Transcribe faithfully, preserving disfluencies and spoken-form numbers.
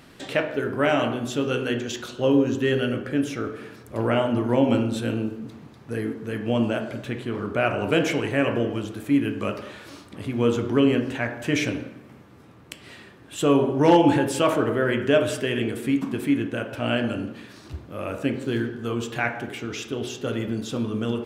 kept their ground, and so then they just closed in in a pincer around the Romans, and they, they won that particular battle. Eventually Hannibal was defeated, but he was a brilliant tactician. So Rome had suffered a very devastating defeat at that time, and uh, I think those tactics are still studied in some of the military